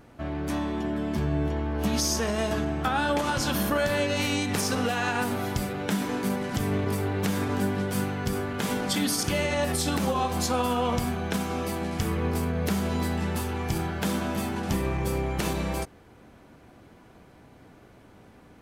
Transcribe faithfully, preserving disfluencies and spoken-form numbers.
He said I was afraid to laugh, too scared to walk tall.